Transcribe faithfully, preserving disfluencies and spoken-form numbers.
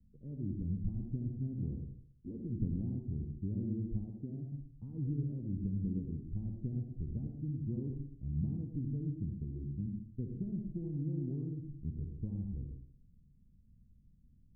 Everything Podcast Network. Looking to launch or scale your podcast? I Hear Everything delivers podcast production, growth, and monetization solutions that transform your words into profit.